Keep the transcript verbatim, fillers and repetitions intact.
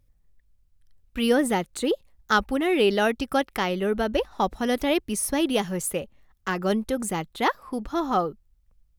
প্ৰিয় যাত্ৰী, আপোনাৰ ৰে'লৰ টিকট কাইলৈৰ বাবে সফলতাৰে পিছুৱাই দিয়া হৈছে। আগন্তুক যাত্ৰা শুভ হওক!